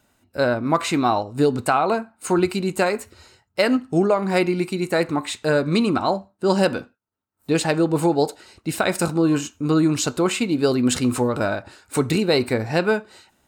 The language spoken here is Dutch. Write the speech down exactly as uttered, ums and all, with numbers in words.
uh, maximaal wil betalen voor liquiditeit en hoe lang hij die liquiditeit max, uh, minimaal wil hebben. Dus hij wil bijvoorbeeld die vijftig miljoen, miljoen Satoshi, die wil hij misschien voor, uh, voor drie weken hebben.